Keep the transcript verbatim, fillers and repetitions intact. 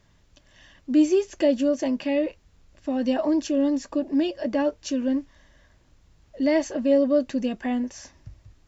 busy schedules and care for their own children could make adult children less available to their parents